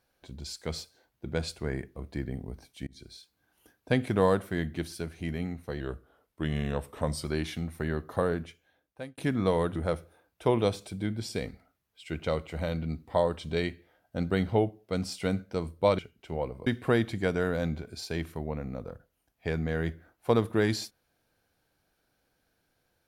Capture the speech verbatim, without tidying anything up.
to discuss the best way of dealing with Jesus. Thank you, Lord, for your gifts of healing, for your bringing of consolation, for your courage. Thank you, Lord, you have told us to do the same. Stretch out your hand in power today and bring hope and strength of body to all of us. We pray together and say for one another, Hail Mary, full of grace,